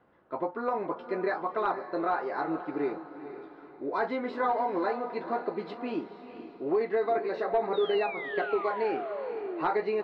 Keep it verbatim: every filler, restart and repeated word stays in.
Kapapelong baki kendriak baklap tenra ya arngut kibriu. U aji misrau ong laingut kit khot ke B J P. Ui driver kelasya bom hadu daya paki katu kat ni. Hagajing